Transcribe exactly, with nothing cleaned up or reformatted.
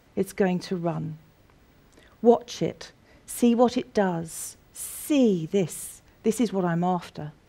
it's going to run. Watch it. See what it does. See this. This is what I'm after.